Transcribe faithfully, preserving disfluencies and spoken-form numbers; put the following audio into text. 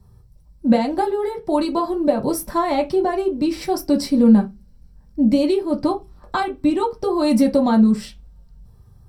ব্যাঙ্গালোরের পরিবহন ব্যবস্থা একেবারেই বিশ্বস্ত ছিল না। দেরি হতো আর বিরক্ত হয়ে যেত মানুষ।